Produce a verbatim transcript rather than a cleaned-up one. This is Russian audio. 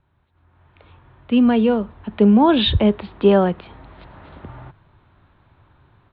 ты мое а ты можешь это сделать